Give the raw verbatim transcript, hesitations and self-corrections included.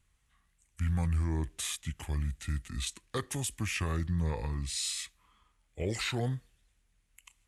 Wie man hört, die Qualität ist etwas bescheidener als auch schon.